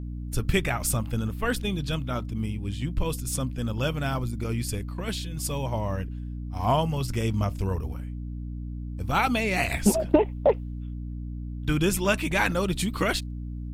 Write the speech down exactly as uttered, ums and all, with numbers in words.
to pick out something. And the first thing that jumped out to me was you posted something eleven hours ago. You said, crushing so hard, I almost gave my throat away. If I may ask, do this lucky guy know that you crushed?